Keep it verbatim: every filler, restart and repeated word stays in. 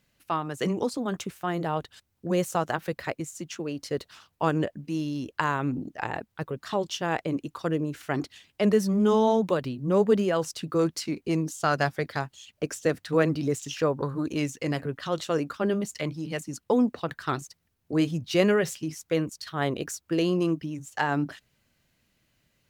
farmers. And we also want to find out where South Africa is situated on the um, uh, agriculture and economy front. And there's nobody, nobody else to go to in South Africa except Wandile Sishobo, who is an agricultural economist, and he has his own podcast where he generously spends time explaining these um,